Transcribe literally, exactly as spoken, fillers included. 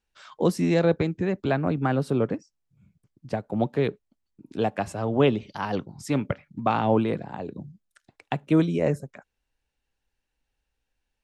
O si de repente de plano hay malos olores, ya como que la casa huele a algo, siempre va a oler a algo. ¿A qué olía esa casa?